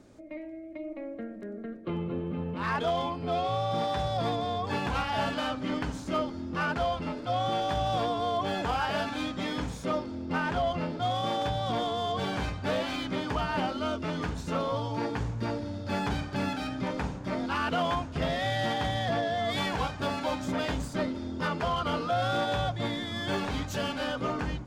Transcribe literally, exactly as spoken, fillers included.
I don't know why I love you so. I don't know why I need you so. I don't know, baby, why I love you so. And I don't care what the folks may say. I'm gonna love you each and every